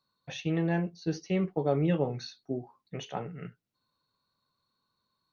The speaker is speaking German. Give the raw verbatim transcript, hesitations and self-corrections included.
erschienenen Systemprogrammierungsbuch entstanden.